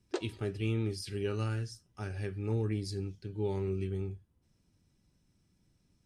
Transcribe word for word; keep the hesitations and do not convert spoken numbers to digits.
If my dream is realized, I have no reason to go on living.